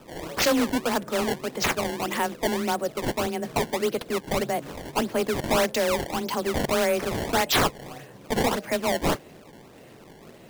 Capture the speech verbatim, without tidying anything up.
So many people have grown up with this film and have been in love with Bitcoin, and the fact that we get to be a part of it and play these characters and tell these stories is such a privilege.